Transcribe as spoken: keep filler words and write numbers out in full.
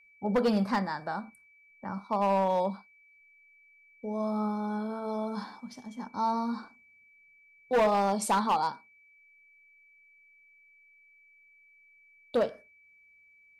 我不给你太难的。然后我我想想啊，我想好了。对。